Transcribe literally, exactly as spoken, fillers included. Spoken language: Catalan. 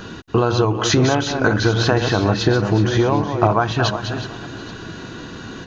Les auxines exerceixen la seva funció a baixes